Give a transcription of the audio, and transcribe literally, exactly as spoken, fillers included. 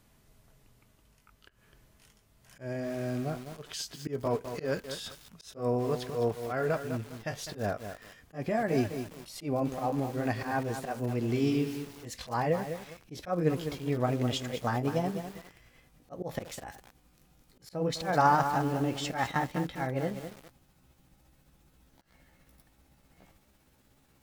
And that looks to be about it. So let's go fire it up and test it out. Now, I can already see one problem we're going to have is that when we leave his collider, he's probably going to continue running in a straight line again. But we'll fix that. So we start off, I'm going to make sure I have him targeted.